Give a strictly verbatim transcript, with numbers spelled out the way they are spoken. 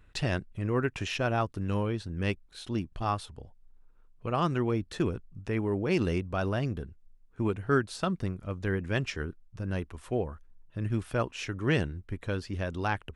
tent in order to shut out the noise and make sleep possible. But on their way to it, they were waylaid by Langdon, who had heard something of their adventure the night before, and who felt chagrin because he had lacked a